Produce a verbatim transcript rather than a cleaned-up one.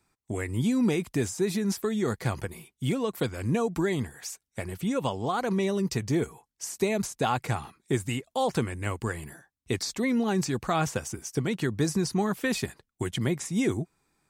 When you make decisions for your company, you look for the no-brainers. And if you have a lot of mailing to do, Stamps dot com is the ultimate no-brainer. It streamlines your processes to make your business more efficient, which makes you